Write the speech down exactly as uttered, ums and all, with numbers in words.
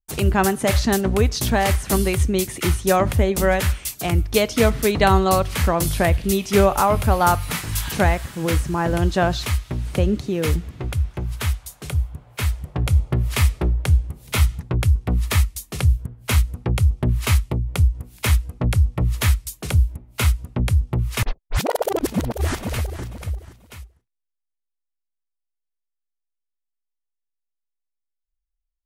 in comment section which tracks from this mix is your favorite and get your free download from track Need You, our collab track with Milo and Josh. Thank you.